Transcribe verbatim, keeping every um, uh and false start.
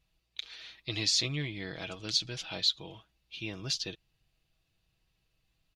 In his senior year at Elizabeth High School, he enlisted